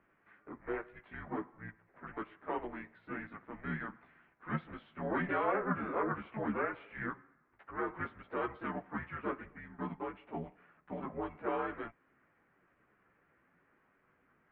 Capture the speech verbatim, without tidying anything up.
fancy to what we pretty much commonly say is a familiar Christmas story. Now, I heard a, I heard a story last year around Christmas time. Several preachers, I think even Brother Bunch told told it one time, and